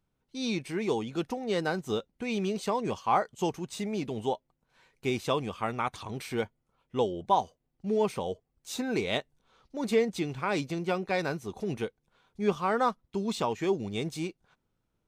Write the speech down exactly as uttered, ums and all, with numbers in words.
一直有一个中年男子对一名小女孩做出亲密动作，给小女孩拿糖吃、搂抱、摸手、亲脸。目前警察已经将该男子控制。女孩呢读小学五年级，